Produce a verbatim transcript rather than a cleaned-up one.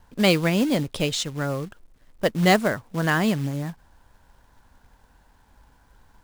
It may rain in Acacia Road, but never when I am there.